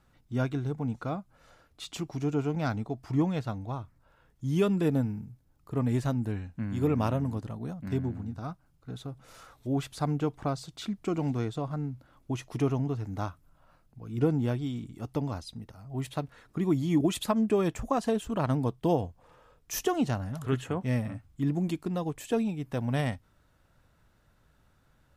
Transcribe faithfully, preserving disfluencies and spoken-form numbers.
이야기를 해보니까 지출 구조 조정이 아니고 불용 예산과 이연되는 그런 예산들 음. 이거를 말하는 거더라고요. 대부분이 다. 그래서 오십삼조 플러스 칠조 정도에서 한 오십구조 정도 된다. 뭐 이런 이야기였던 것 같습니다. 오십삼 그리고 이 오십삼조의 초과 세수라는 것도 추정이잖아요. 그렇죠. 예, 일 분기 끝나고 추정이기 때문에